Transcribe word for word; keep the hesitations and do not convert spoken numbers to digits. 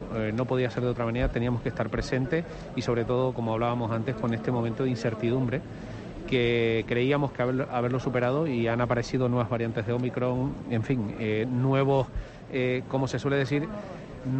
Eh, no podía ser de otra manera, teníamos que estar presentes y sobre todo, como hablábamos antes, con este momento de incertidumbre que creíamos que haber, haberlo superado y han aparecido nuevas variantes de Omicron, en fin, eh, nuevos, eh, como se suele decir,